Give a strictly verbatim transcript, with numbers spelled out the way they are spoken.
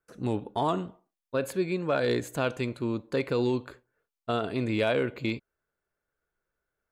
move on. Let's begin by starting to take a look uh, in the hierarchy.